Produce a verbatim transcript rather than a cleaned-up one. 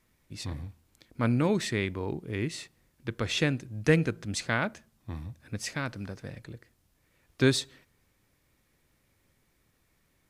Mm-hmm. Maar nocebo is, de patiënt denkt dat het hem schaadt, mm-hmm. en het schaadt hem daadwerkelijk. Dus